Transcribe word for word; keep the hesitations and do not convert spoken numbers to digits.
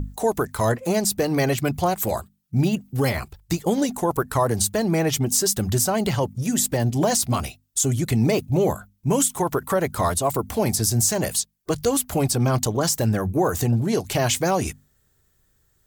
corporate card, and spend management platform. Meet Ramp, the only corporate card and spend management system designed to help you spend less money so you can make more. Most corporate credit cards offer points as incentives, but those points amount to less than their worth in real cash value.